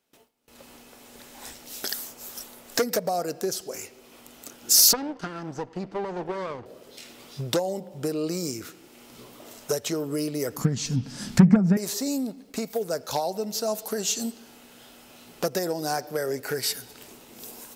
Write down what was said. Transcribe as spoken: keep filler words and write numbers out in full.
Think about it this way. Sometimes the people of the world don't believe that you're really a Christian, because they've seen people that call themselves Christian, but they don't act very Christian.